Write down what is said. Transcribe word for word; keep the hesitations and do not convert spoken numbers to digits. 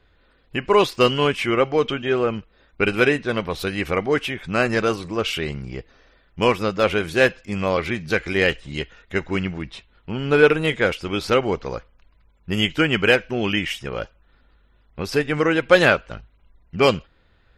И просто ночью работу делаем, предварительно посадив рабочих на неразглашение. Можно даже взять и наложить заклятие какое-нибудь, ну, наверняка, чтобы сработало. И никто не брякнул лишнего. Но с этим вроде понятно. Дон,